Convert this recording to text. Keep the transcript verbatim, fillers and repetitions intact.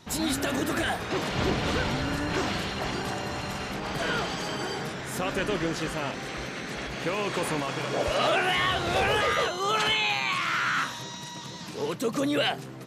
にしたことか。さてと軍師さん、今日こそ負けられない。おらおらおら、男には